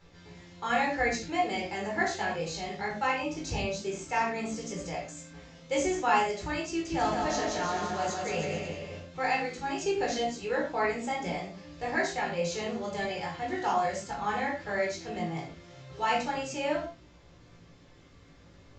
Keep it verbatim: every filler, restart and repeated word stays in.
Honor, Courage, Commitment and the Hirsch Foundation are fighting to change these staggering statistics. This is why the twenty-two kill push-up challenge was created. For every twenty-two push-ups you record and send in, the Hirsch Foundation will donate one hundred dollars to Honor, Courage, Commitment. Why twenty-two?